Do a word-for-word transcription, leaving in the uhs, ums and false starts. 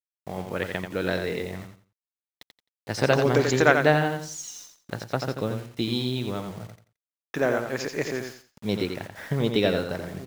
Como por ejemplo la de... Las horas más lindas las paso contigo, amor. Claro, ese es... Mítica, mítica totalmente.